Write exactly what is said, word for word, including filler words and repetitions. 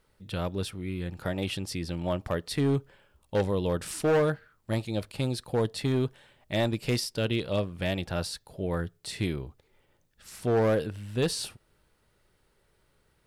Jobless Reincarnation Season one, Part two, Overlord four, Ranking of Kings Core two, and the case study of Vanitas Core two. For this